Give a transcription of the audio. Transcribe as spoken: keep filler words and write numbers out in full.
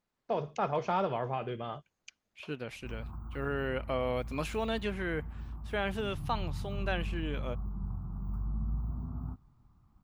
大大逃杀的玩法，对吧？是的，是的，就是呃，怎么说呢？就是虽然是放松，但是呃。